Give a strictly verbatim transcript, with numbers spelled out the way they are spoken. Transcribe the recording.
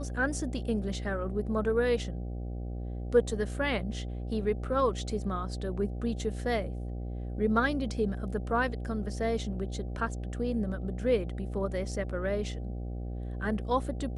answered the English herald with moderation. But to the French he reproached his master with breach of faith, reminded him of the private conversation which had passed between them at Madrid before their separation, and offered to